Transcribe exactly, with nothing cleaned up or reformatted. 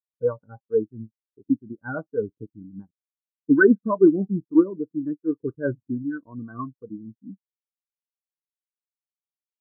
playoff aspirations will feature the Astros pitching in the match. The Rays probably won't be thrilled to see Nestor Cortes Junior on the mound for the Yankees.